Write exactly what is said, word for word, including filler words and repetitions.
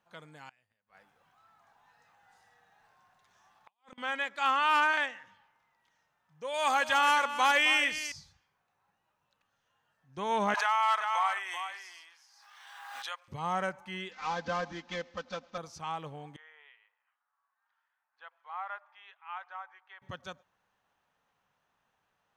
करने आए हैं भाइयों। और मैंने कहा है दो हज़ार बाईस दो हज़ार बाईस जब भारत की आजादी के पचहत्तर साल होंगे, जब भारत की आजादी के पचहत्तर